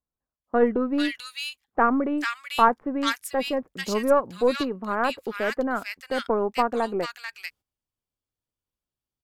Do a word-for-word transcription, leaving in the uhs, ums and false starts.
हळडुवी, तांबडी, पाचवी तशेंच धव्यो बोटी व्हाळांत उफेतना ते पळोवपाक लागले.